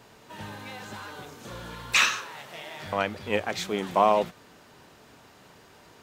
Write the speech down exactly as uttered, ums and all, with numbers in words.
I'm actually involved